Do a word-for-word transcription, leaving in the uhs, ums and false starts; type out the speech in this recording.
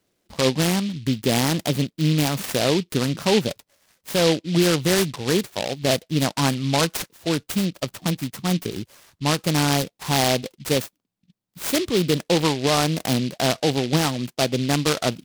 program began as an email show during COVID. So we're very grateful that, you know, on March fourteenth of twenty twenty, Mark and I had just simply been overrun and uh, overwhelmed by the number of